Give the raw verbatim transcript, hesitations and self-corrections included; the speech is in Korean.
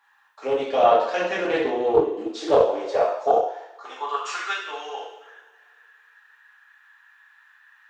그러니까 칼퇴를 해도 눈치가 보이지 않고, 그리고 또 출근도